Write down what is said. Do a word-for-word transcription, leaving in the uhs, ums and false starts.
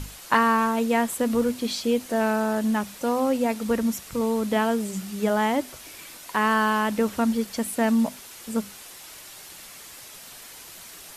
A já se budu těšit na to, jak budeme spolu dál sdílet a doufám, že časem za